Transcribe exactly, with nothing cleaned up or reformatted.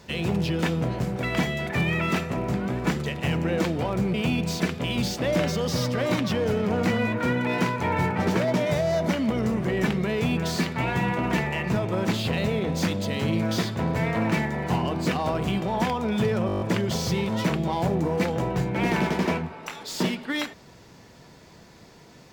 Angel, to everyone meets, he stays a stranger. With every move he makes, another chance he takes. Odds are he won't live to see tomorrow. Secret